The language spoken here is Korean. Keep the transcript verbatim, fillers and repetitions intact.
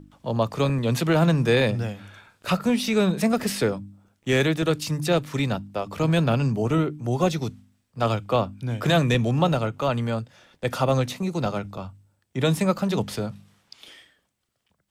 어, 막 그런 연습을 하는데 네. 가끔씩은 생각했어요. 예를 들어 진짜 불이 났다. 그러면 나는 뭐를 뭐 가지고 나갈까? 네. 그냥 내 몸만 나갈까? 아니면 내 가방을 챙기고 나갈까? 이런 생각한 적 없어요?